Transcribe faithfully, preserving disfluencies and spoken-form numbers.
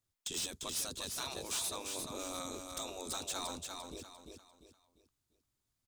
Čiže v podstate tam už som k tomu začal